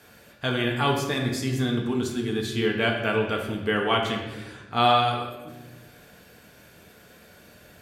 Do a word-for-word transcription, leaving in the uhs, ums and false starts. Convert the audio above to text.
having an outstanding season in the Bundesliga this year. That, that'll definitely bear watching. Uh,